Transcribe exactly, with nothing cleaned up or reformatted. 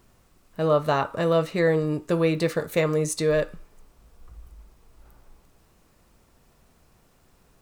I love that. I love hearing the way different families do it.